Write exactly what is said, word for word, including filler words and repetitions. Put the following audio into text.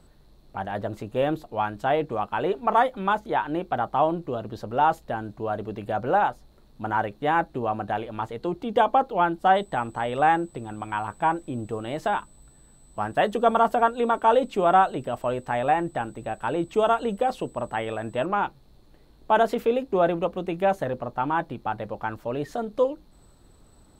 Pada ajang SEA Games, Wancai dua kali meraih emas, yakni pada tahun dua ribu sebelas dan dua ribu tiga belas. Menariknya, dua medali emas itu didapat Wancai dan Thailand dengan mengalahkan Indonesia. Wancai juga merasakan lima kali juara Liga Voli Thailand dan tiga kali juara Liga Super Thailand Denmark. Pada SEA V-League dua ribu dua puluh tiga, seri pertama di Padepokan Voli Sentul,